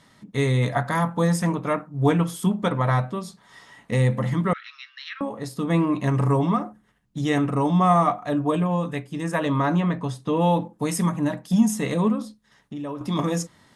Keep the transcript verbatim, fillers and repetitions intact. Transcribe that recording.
Eh, acá puedes encontrar vuelos súper baratos. Eh, por ejemplo, estuve en, en Roma y en Roma el vuelo de aquí desde Alemania me costó, puedes imaginar, quince euros. Y la última vez